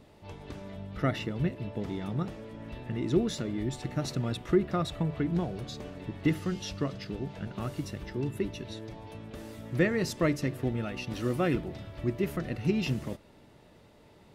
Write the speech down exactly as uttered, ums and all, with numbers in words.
crash helmet and body armour, and it is also used to customise precast concrete moulds with different structural and architectural features. Various Spraytech formulations are available with different adhesion properties